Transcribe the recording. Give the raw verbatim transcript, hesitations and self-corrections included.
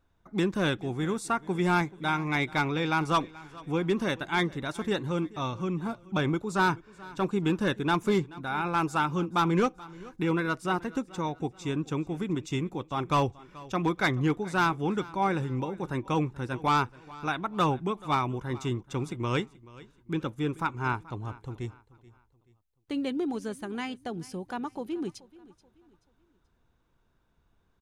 Biến thể của virus SARS-xê o vê hai đang ngày càng lây lan rộng, với biến thể tại Anh thì đã xuất hiện hơn ở hơn bảy mươi quốc gia, trong khi biến thể từ Nam Phi đã lan ra hơn ba mươi nước. Điều này đặt ra thách thức cho cuộc chiến chống covid mười chín của toàn cầu, trong bối cảnh nhiều quốc gia vốn được coi là hình mẫu của thành công thời gian qua, lại bắt đầu bước vào một hành trình chống dịch mới. Biên tập viên Phạm Hà tổng hợp thông tin. Tính đến mười một giờ sáng nay, tổng số ca mắc covid mười chín